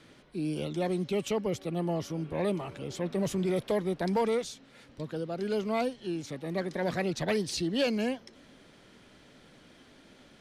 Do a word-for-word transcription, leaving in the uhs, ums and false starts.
Y el día veintiocho pues tenemos un problema, que solo tenemos un director de tambores, porque de barriles no hay, y se tendrá que trabajar el chavalín. Si viene,